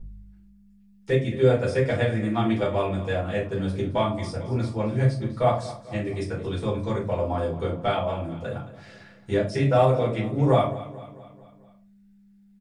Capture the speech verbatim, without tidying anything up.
Teki työtä sekä Helsingin Namikan valmentajana että myöskin pankissa, kunnes vuonna yhdeksänkymmentäkaksi Henrikistä tuli Suomen koripallomaajoukkueen päävalmentaja. Ja siitä alkoikin ura